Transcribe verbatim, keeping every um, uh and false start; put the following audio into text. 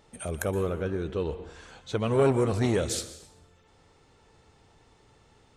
al cabo de la calle de todo. José Manuel, buenos días.